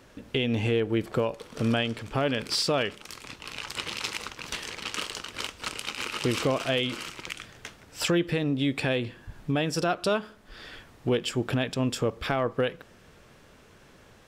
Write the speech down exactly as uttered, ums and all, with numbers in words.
In here we've got the main components. So we've got a three pin U K mains adapter, which will connect onto a power brick